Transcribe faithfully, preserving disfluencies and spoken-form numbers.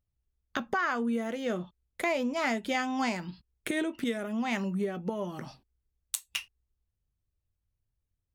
Apar wiye aryo ka inyayo ki angwen kelo pyerangwen wiye aboro.